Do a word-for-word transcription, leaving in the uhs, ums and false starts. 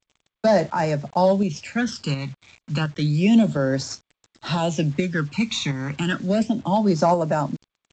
But I have always trusted that the universe has a bigger picture, and it wasn't always all about me.